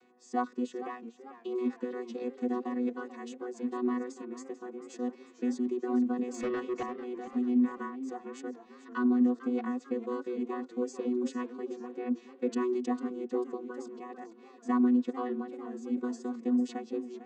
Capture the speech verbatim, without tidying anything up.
ساخته شدن. این اختراع که ابتدا برای آتش‌بازی و مراسم استفاده می‌شد، به زودی به عنوان سلاحی در میدان‌های نبرد ظاهر شد. اما نقطه عطف واقعی در توسعه موشک‌های مدرن به جنگ جهانی دوم باز می‌گردد، زمانی که آلمان نازی با ساخت موشک